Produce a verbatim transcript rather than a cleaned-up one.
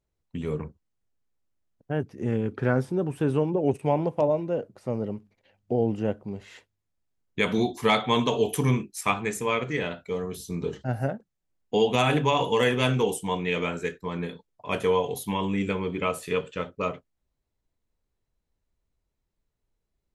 biliyorum. Evet, e, Prens'in de bu sezonda Osmanlı falan da sanırım olacakmış. Ya bu fragmanda oturun sahnesi vardı ya, görmüşsündür. Aha. O galiba orayı ben de Osmanlı'ya benzettim. Hani acaba Osmanlı'yla mı biraz şey yapacaklar?